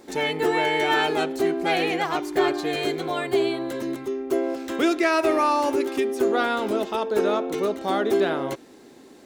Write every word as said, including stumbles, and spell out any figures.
Tango-ay, I love to play the hopscotch in the morning. We'll gather all the kids around, we'll hop it up and we'll party down.